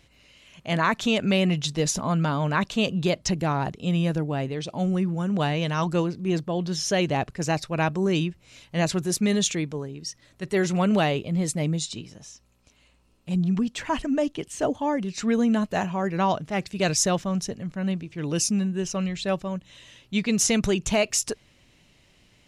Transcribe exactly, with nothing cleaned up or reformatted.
And I can't manage this on my own. I can't get to God any other way. There's only one way, and I'll go be as bold as to say that because that's what I believe, and that's what this ministry believes, that there's one way, and his name is Jesus. And we try to make it so hard. It's really not that hard at all. In fact, if you got a cell phone sitting in front of you, if you're listening to this on your cell phone, you can simply text